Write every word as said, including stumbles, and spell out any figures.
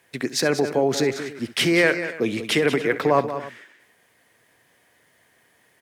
you've got cerebral palsy, you care, or you care about your club,